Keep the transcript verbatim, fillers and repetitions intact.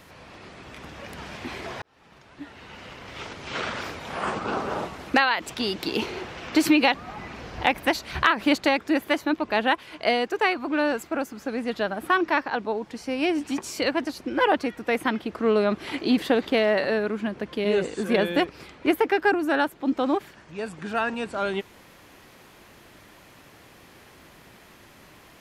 Dawać kijki. Cześć Miga. Jak chcesz. Ach, jeszcze jak tu jesteśmy, pokażę. E, tutaj w ogóle sporo osób sobie zjeżdża na sankach albo uczy się jeździć, chociaż no raczej tutaj sanki królują i wszelkie e, różne takie jest, zjazdy. Jest taka karuzela z pontonów. Jest grzaniec, ale nie...